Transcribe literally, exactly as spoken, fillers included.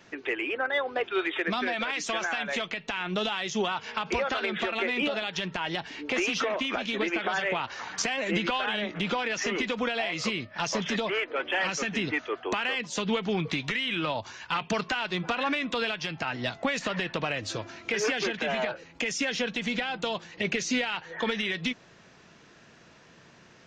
Il Delì non è un metodo di selezione. Vabbè, maestro, la sta infiocchettando, dai, su, ha, ha portato in Parlamento io... della Gentaglia che dico, si certifichi questa cosa fare... qua. Se, di, Cori, fare... di Cori ha sì. sentito pure lei, ecco. sì? Ha sentito, sentito, certo, ha sentito. sentito Parenzo, due punti. Grillo ha portato in Parlamento della Gentaglia. Questo ha detto Parenzo, che sia, certifica... che sia certificato e che sia, come dire, di...